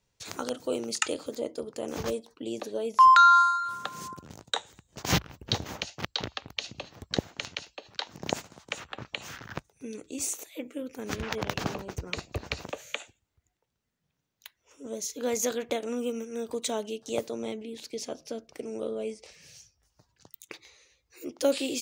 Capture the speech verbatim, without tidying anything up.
अगर कोई मिस्टेक हो जाए तो बताना गाइज, प्लीज़ गाइज। इस साइड पे बताना है इतना। वैसे गाइज अगर टेक्नो गेमर ने कुछ आगे किया तो मैं भी उसके साथ साथ करूँगा गाइज, ताकि